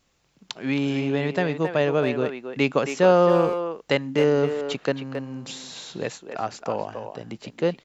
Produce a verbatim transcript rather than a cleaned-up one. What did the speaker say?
we when every time we go Paya-Lebar we got they got sell tender chicken west uh store ah tender chicken